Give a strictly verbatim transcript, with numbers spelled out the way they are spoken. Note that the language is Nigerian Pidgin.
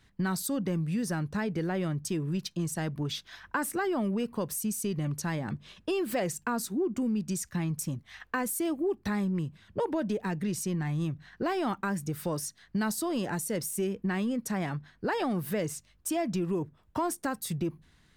Na so dem use am tie the lion tail reach inside bush. As lion wake up see say dem tie am, im vex ask who do me dis kind thing. I say who tie me? Nobody agree say na him. Lion ask the first. Na so he accept say na him tie am. Lion vex, tear the rope, come start to dey